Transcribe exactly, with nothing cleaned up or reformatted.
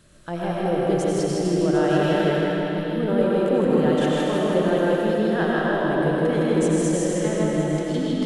I have no business to see what I am. When I am forty, I shall find that I have eaten up all my good things instead of having them to eat.